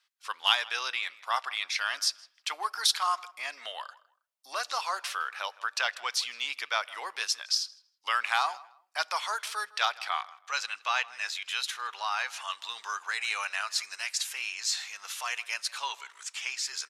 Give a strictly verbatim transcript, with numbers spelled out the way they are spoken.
From liability and property insurance to workers' comp and more. Let The Hartford help protect what's unique about your business. Learn how at the hartford dot com. President Biden, as you just heard live on Bloomberg Radio, announcing the next phase in the fight against COVID, with cases and